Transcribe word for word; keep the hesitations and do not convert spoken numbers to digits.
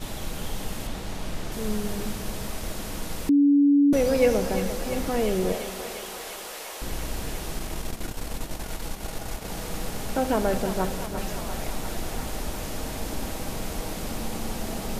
ไม่ก็เยอะเหมือนกันไม่ค่อยเยอะต้องทำอะไรสำคัญ